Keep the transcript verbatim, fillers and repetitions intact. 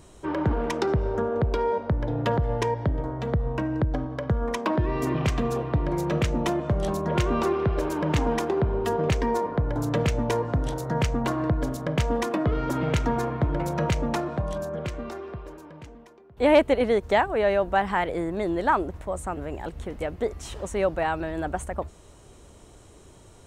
Jag heter Erika och jag jobbar här i Miniland på Sandving Alcudia Beach och så jobbar jag med mina bästa kompisar.